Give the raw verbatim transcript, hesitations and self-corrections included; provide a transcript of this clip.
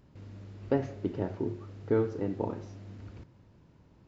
best be careful girls and boys